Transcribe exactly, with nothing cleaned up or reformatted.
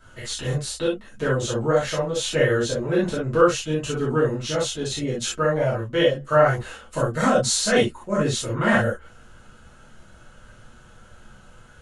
Next instant, there was a rush on the stairs, and Linton burst into the room just as he had sprung out of bed, crying, "For God's sake, what is the matter?"